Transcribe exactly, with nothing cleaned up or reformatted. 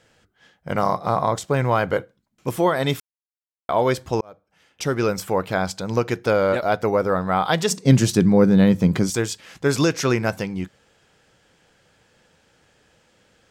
And I'll, I'll explain why. But before any, I always pull up turbulence forecast and look at the yep. at the weather on route. I'm just interested more than anything because there's there's literally nothing you